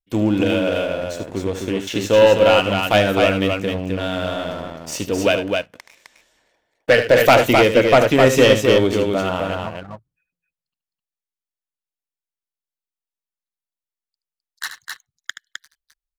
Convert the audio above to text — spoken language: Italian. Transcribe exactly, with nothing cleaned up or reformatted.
tool uh, su cui costruirci sopra, non fai naturalmente un uh, sito web. web. Per, per, per farti, che, per farti un esempio, esempio così, così banale, no?